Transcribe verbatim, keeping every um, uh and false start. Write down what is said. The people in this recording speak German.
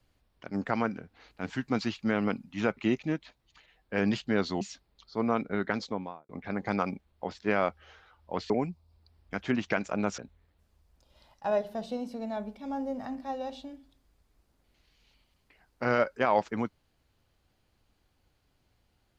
Dann kann man, dann fühlt man sich, wenn man dieser begegnet, äh, nicht mehr so, sondern äh, ganz normal und kann, kann dann aus der aus Sohn natürlich ganz anders sein. Aber ich verstehe nicht so genau, wie kann man den Anker löschen? Äh, ja, auf Emotionen.